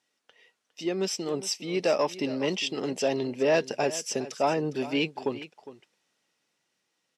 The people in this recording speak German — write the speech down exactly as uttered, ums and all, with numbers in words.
Wir müssen uns wieder auf den Menschen und seinen Wert als zentralen Beweggrund